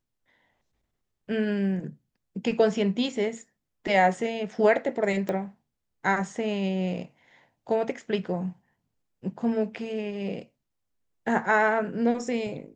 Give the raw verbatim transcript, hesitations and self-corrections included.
mm, que concientices te hace fuerte por dentro, hace, ¿cómo te explico? Como que, ah, ah, no sé,